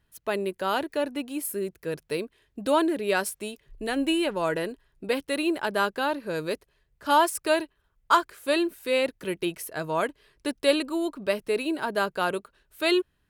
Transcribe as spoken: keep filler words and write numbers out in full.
پننہِ کارکردٕگی سۭتۍ کٔر تٔمۍ دۄن ریاستی نندی ایوارڈن بہترین اداکار ہٲوتھ، خاص کر اکھ فلم فیئر کرٹیکس ایوارڈ تہٕ تیلگوُک بہترین اداکارُک فلم۔